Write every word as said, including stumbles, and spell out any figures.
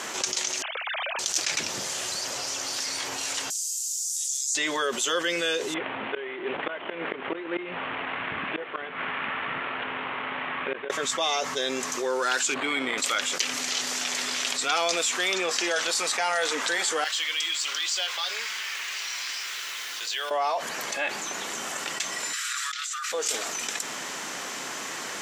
See, we're observing the, the inspection completely different, in a different spot than where we're actually doing the inspection. So now on the screen you'll see our distance counter has increased. We're actually going to use the reset button to zero out. Okay. We're going to start pushing it.